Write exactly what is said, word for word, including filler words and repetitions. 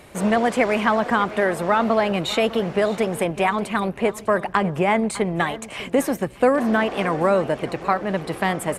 Military helicopters rumbling and shaking buildings in downtown Pittsburgh again tonight. This was the third night in a row that the Department of Defense has